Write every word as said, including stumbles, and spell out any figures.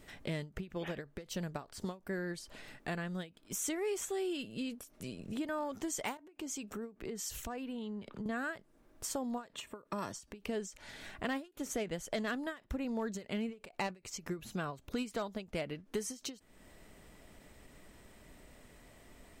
and people that are bitching about smokers. And I'm like, seriously, you, you know, this advocacy group is fighting not so much for us because, and I hate to say this, and I'm not putting words in any of the advocacy groups' mouths. Please don't think that. It, this is just